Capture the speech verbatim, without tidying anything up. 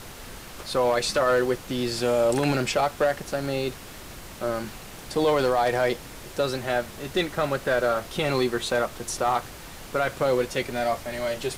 So I started with these uh, aluminum shock brackets I made um, to lower the ride height. It doesn't have, it didn't come with that uh, cantilever setup that's stock, but I probably would have taken that off anyway. Just